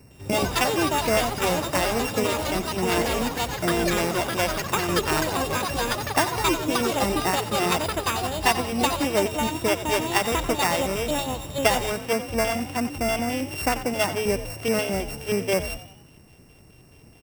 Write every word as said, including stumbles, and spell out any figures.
Den tragische Australische Cincinnati and Lexington Hospital. F C C and F net have a unique relationship with other providers that work with low-income families, something that we experienced through this